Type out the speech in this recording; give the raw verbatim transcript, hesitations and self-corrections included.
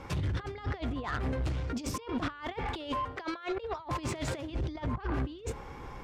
हमला कर दिया, जिससे भारत के कमांडिंग ऑफिसर सहित लगभग बीस